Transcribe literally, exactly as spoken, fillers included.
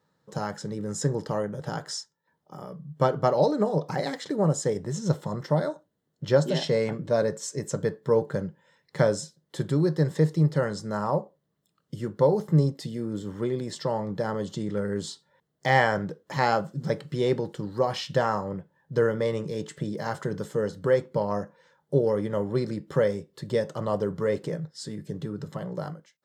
attacks and even single target attacks. Uh, but but all in all, I actually want to say this is a fun trial. Just yeah. a shame that it's it's a bit broken, because to do it in fifteen turns now, you both need to use really strong damage dealers and have like be able to rush down the remaining H P after the first break bar, or you know really pray to get another break in so you can do the final damage.